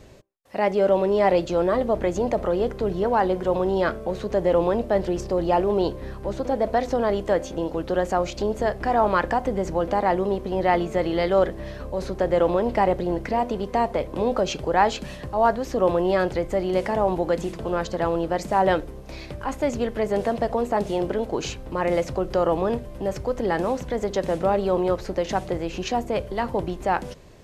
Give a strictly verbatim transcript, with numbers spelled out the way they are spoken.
Radio România Regional vă prezintă proiectul Eu aleg România, o sută de români pentru istoria lumii, o sută de personalități din cultură sau știință care au marcat dezvoltarea lumii prin realizările lor, o sută de români care prin creativitate, muncă și curaj au adus România între țările care au îmbogățit cunoașterea universală. Astăzi vi-l prezentăm pe Constantin Brâncuș, marele sculptor român, născut la nouăsprezece februarie o mie opt sute șaptezeci și șase la Hobița.